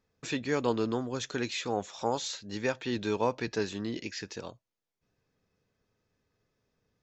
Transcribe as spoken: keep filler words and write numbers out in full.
Figure dans de nombreuses collections en France, divers pays d'Europe, États-Unis, et cetera.